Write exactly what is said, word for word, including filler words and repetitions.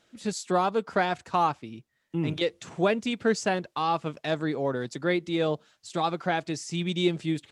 to Strava Craft Coffee mm. and get twenty percent off of every order. It's a great deal. Strava Craft is C B D infused